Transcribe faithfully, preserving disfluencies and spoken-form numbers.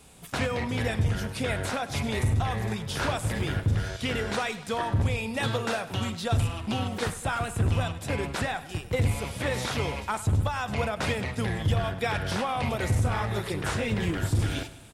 Feel me, that means you can't touch me, it's ugly, trust me. Get it right, dog, we ain't never left. We just move in silence and rep to the death. It's official, I survived what I've been through. Y'all got drama, the saga continues.